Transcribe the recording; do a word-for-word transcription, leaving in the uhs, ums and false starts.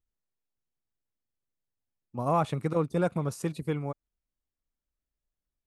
ما اه عشان كده قلت لك ما مثلش فيلم واحد.